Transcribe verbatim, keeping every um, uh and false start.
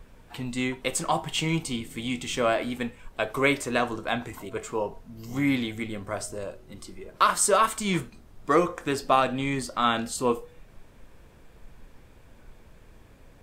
can do. It's an opportunity for you to show a, even a greater level of empathy, which will really, really impress the interviewer. So after you've broke this bad news and sort of